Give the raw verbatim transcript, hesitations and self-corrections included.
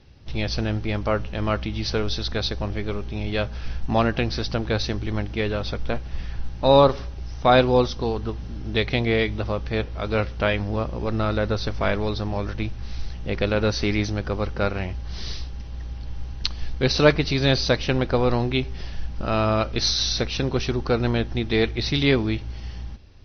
S N M P M R T G services कैसे configure होती हैं, या मॉनिटरिंग सिस्टम कैसे इम्प्लीमेंट किया जा सकता है, और फायरवॉल्स को देखेंगे एक दफ़ा फिर अगर टाइम हुआ, वरना अलहदा से फायरवॉल्स हम ऑलरेडी एक अलहदा सीरीज़ में कवर कर रहे हैं। तो इस तरह की चीज़ें इस सेक्शन में कवर होंगी। आ, इस सेक्शन को शुरू करने में इतनी देर इसीलिए हुई